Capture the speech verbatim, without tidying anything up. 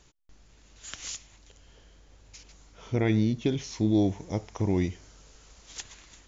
хранитель слов открой